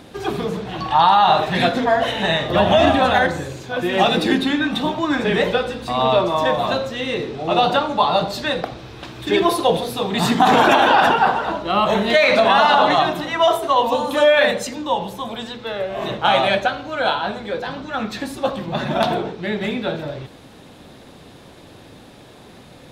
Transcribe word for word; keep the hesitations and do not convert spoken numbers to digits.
아, 제가 찰스네. 영어인 줄 알았어. 아, 근데 쟤, 쟤는 처음 보는데? 제 부잣집 친구잖아. 아, 제 부잣집. 아, 나 짱구 봐. 나 집에 트리버스가 없었어, 우리 집. 야, 오케이, 야, 우리 집에 트리버스가 없었어. 지금도 없어, 우리 집에. 아니, 아, 내가 짱구를 아는 게 짱구랑 철수밖에 몰라. 맹인 줄 알잖아.